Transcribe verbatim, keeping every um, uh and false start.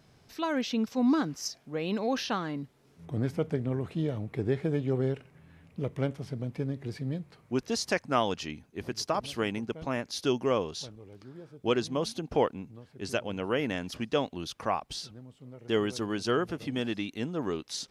flourishing for months, rain or shine. Con esta tecnología, aunque deje de llover, la planta se mantiene en crecimiento. With this technology, if it stops raining, the plant still grows. What is most important is that when the rain ends, we don't lose crops. There is a reserve of humidity in the roots,